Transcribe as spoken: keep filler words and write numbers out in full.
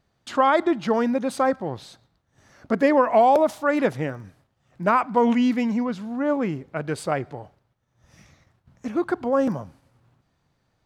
tried to join the disciples, but they were all afraid of him, not believing he was really a disciple. And who could blame them?